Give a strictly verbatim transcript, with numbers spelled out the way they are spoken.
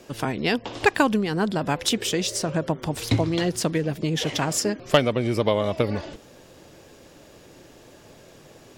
Fajnie. Taka odmiana dla babci, przyjść trochę po, powspominać sobie dawniejsze czasy. Fajna będzie zabawa na pewno.